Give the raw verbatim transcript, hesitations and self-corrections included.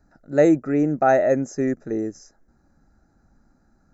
Lay Green by N two, please.